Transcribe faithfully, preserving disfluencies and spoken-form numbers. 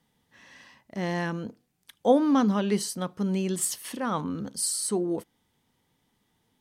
Eh, om man har lyssnat på Nils Fram så